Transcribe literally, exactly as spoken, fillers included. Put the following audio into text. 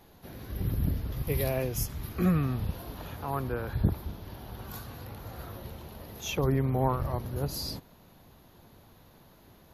Hey guys, I wanted to show you more of this.